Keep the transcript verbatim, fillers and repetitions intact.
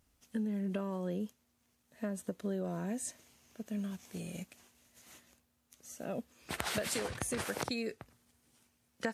And their dolly has the blue eyes, but they're not big. So, but she looks super cute.